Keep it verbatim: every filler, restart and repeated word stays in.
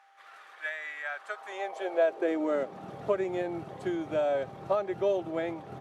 They uh, took the engine that they were putting into the Honda Goldwing